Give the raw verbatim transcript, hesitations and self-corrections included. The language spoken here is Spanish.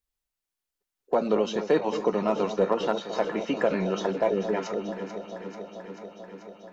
Cuando los efebos coronados de rosas se sacrifican en los altares de Afrodita.